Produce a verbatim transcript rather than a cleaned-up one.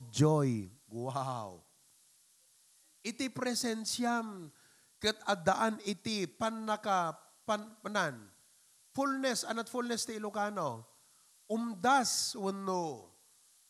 joy. Wow! Iti presensyam ket addaan iti panaka pan, panan. Fullness, anat fullness ti Ilocano. Umdas wenno